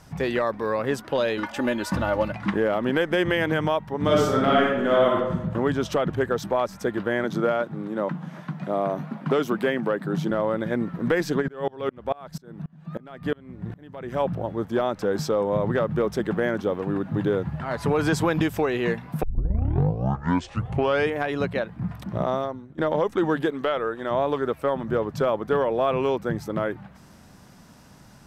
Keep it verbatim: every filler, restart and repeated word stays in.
At Yarborough, his play was tremendous tonight, wasn't it? Yeah, I mean, they, they manned him up for most of the night, you know, and we just tried to pick our spots to take advantage of that. And, you know, uh, those were game breakers, you know, and, and, and basically they're overloading the box and, and not giving anybody help with Deontay. So uh, we got to be able to take advantage of it. We, we did. All right, so what does this win do for you here? District play, how do you look at it? Um, you know, hopefully we're getting better. You know, I'll look at the film and be able to tell, but there were a lot of little things tonight